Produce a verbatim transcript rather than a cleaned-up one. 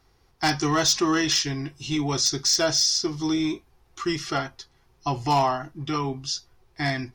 At the Restoration he was successively prefect of Var, Doubs and